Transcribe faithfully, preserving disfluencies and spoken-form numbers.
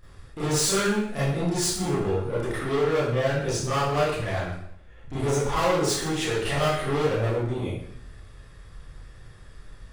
It is certain and indisputable that the creator of man is not like man, because a powerless creature cannot create another being.